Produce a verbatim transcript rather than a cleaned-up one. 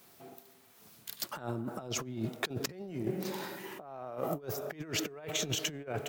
um, as we continue uh, with Peter's directions to, uh,